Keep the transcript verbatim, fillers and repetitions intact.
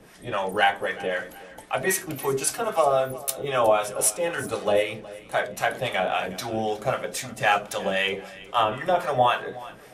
you know, rack right there. I basically put just kind of a, you know, a, a standard delay type type thing, a, a dual kind of a two-tap delay. Um, you're not going to want